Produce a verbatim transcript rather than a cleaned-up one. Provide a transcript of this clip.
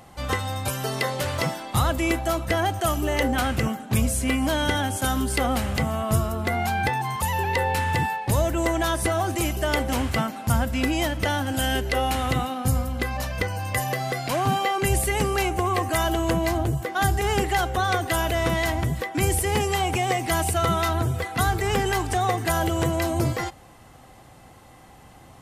Adi toka tomle nadu misinga samso Oruna sol dita dumpa adi atalako Oh missing me bugalu adi gapa gare missing ege gaso adi luk do galu